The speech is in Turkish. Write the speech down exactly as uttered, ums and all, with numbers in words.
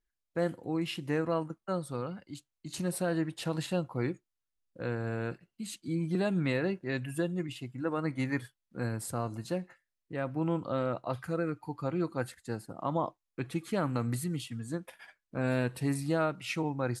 Ben o işi devraldıktan sonra iç- içine sadece bir çalışan koyup e, hiç ilgilenmeyerek e, düzenli bir şekilde bana gelir e, sağlayacak. Ya bunun e, akarı ve kokarı yok açıkçası. Ama öteki yandan bizim işimizin e, tezgaha bir şey olma